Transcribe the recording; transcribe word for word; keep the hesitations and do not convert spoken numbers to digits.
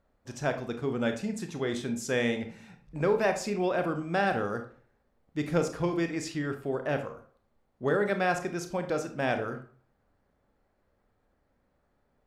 to tackle the COVID nineteen situation, saying no vaccine will ever matter because COVID is here forever. Wearing a mask at this point doesn't matter.